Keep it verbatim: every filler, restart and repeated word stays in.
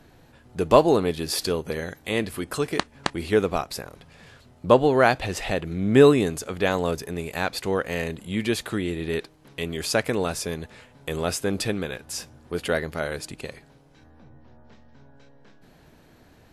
The bubble image is still there, and if we click it, we hear the pop sound. Bubble Wrap has had millions of downloads in the App Store, and you just created it in your second lesson in less than ten minutes with Dragonfire S D K.